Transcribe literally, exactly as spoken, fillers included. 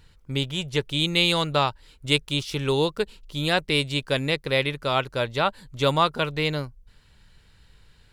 मिगी जकीन नेईं औंदा जे किश लोक कि'यां तेजी कन्नै क्रैडिट कार्ड कर्जा जमा करदे न।